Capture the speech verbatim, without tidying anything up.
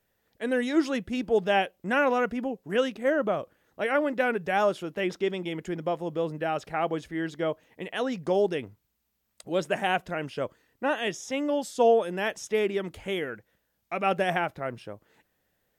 And they're usually people that not a lot of people really care about. Like, I went down to Dallas for the Thanksgiving game between the Buffalo Bills and Dallas Cowboys a few years ago, and Ellie Goulding was the halftime show. Not a single soul in that stadium cared about that halftime show.